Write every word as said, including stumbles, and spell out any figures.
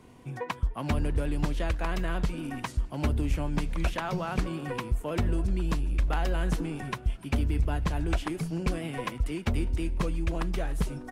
I'm on a dolly motion cannabis. I'm on to show make you shower me. Follow me, balance me. You give it back, I lo shit from when. Take, take, take, all you want, Jassy.